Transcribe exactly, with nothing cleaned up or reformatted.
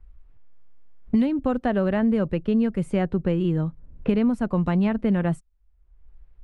No importa lo grande o pequeño que sea tu pedido, queremos acompañarte en oración.